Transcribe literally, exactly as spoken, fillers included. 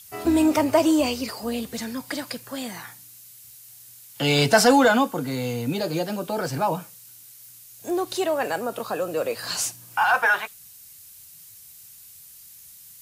Me encantaría ir, Joel, pero no creo que pueda. Eh, ¿Estás segura, no? Porque mira que ya tengo todo reservado, ¿eh? No quiero ganarme otro jalón de orejas. Ah, pero sí.